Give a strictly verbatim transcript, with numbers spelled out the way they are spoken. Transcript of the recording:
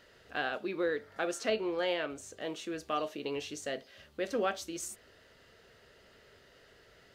Uh, we were, I was tagging lambs and she was bottle feeding and she said, we have to watch these